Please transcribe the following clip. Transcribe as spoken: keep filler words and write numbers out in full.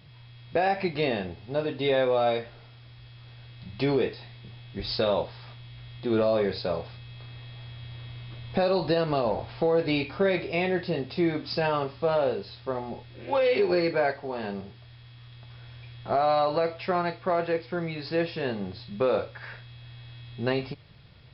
Back again, another D I Y. Do it yourself. Do it all yourself. Pedal demo for the Craig Anderton Tube Sound Fuzz from way, way back when. Uh, Electronic Projects for Musicians book. nineteen